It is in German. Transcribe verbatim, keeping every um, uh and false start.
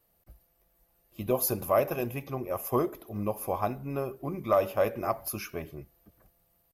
Jedoch sind weitere Entwicklungen erfolgt, um noch vorhandene Ungleichheiten abzuschwächen.